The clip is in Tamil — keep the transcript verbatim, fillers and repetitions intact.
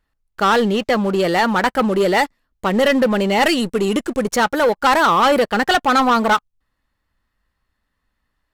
கால் நீட்ட முடியல, மடக்க முடியல, பன்னிரண்டு மணி நேரம் இப்படி இடுக்கு பிடிச்சாப்புல உட்கார ஆயிரக்கணக்குல பணம் வாங்குறான்.